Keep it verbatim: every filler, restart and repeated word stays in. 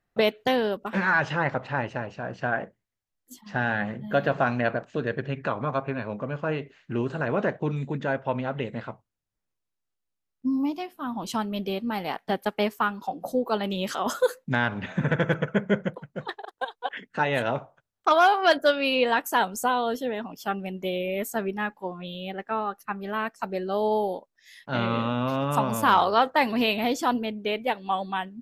เบเตอร์ปะอ่าใช่ครับใช่ใช่ใช่ใช่ใช่ใช่ก็จะฟังแนวแบบส่วนใหญ่เป็นเพลงเก่ามากครับเพลงไหนผมก็ไม่ค่อยรู้เท่าไหร่ว่าแต่คุณคุณจอยพอมีอัปเดตไหมครับไม่ได้ฟังของชอนเมนเดสใหม่เลยอะแต่จะไปฟังของคู่กรณีเขา นั่นใครอะครับเพราะว่ามันจะมีรักสามเศร้าใช่ไหมของชอนเมนเดสซาวินาโกเมสแล้วก็คามิล่าคาเบโลอ๋อเออสองสาวก็แต่งเพลงให้ชอนเมนเดสอย่างเมามัน